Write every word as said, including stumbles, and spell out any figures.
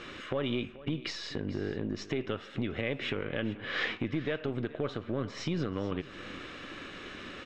forty-eight peaks in the in the state of New Hampshire, and you did that over the course of one season only.